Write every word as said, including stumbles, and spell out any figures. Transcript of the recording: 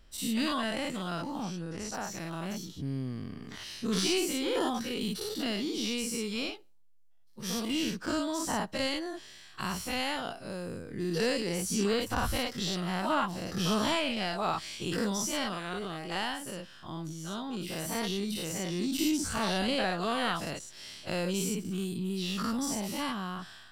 Tu en avais dans la bouche, je sais pas ce qu'elle m'a dit. Hmm. Donc j'ai essayé en fait, toute ma vie, j'ai essayé. Aujourd'hui, je commence à peine à faire euh, le deuil de la silhouette parfaite que j'aimerais avoir, en fait, que j'aurais aimé avoir. Et commencer à me regarder dans la glace en me disant, mais tu as ça joli, tu as ça joli, tu ne seras jamais la gloire, en fait. Euh, mais, mais, mais je commence à faire à...